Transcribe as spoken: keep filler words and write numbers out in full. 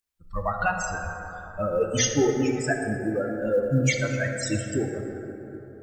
провокация, и что не обязательно было уничтожать все